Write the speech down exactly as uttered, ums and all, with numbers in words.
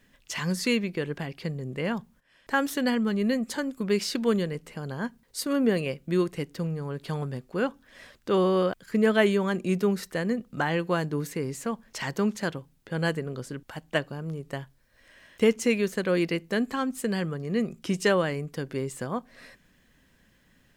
장수의 비결을 밝혔는데요. 탐슨 할머니는 천구백십오 년에 태어나 이십 명의 미국 대통령을 경험했고요. 또 그녀가 이용한 이동수단은 말과 노새에서 자동차로 변화되는 것을 봤다고 합니다. 대체교사로 일했던 탐슨 할머니는 기자와의 인터뷰에서